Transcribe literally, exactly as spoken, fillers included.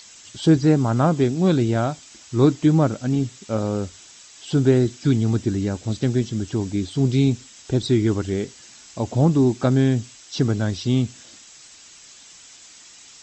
Suze mana be ngwe ya lo tumor ani sunbe chu nyumutili ya konstem ke chimbe chogi sungdi pepse yobare kondu kame chimbe nanshin